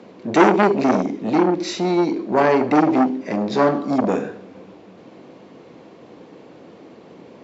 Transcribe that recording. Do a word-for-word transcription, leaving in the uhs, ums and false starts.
David Lee, Lim Chee Wai David, and John Eber.